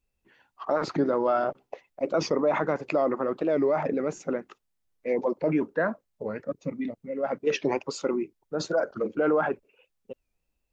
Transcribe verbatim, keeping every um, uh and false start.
خلاص كده هو هيتأثر بأي حاجة هتطلع له. فلو طلع له واحد اللي مثلا آه، بلطجي وبتاع، هو هيتأثر بيه. لو طلع له واحد بيشتم هيتأثر بيه. في نفس الوقت لو طلع له واحد